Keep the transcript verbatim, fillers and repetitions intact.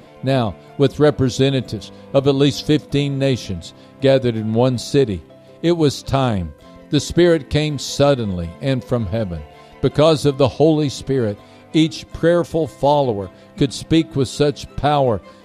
Now, with representatives of at least fifteen nations gathered in one city, it was time. The Spirit came suddenly and from heaven. Because of the Holy Spirit, each prayerful follower could speak with such power